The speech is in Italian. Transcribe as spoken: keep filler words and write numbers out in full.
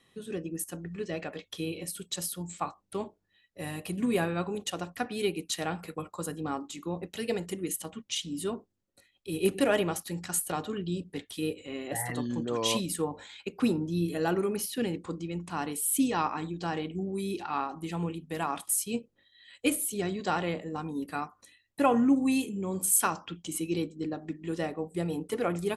chiusura di questa biblioteca perché è successo un fatto, eh, che lui aveva cominciato a capire che c'era anche qualcosa di magico e praticamente lui è stato ucciso e, e però è rimasto incastrato lì perché eh, è stato appunto Bello. ucciso e quindi la loro missione può diventare sia aiutare lui a, diciamo, liberarsi e sia aiutare l'amica. Però lui non sa tutti i segreti della biblioteca, ovviamente, però gli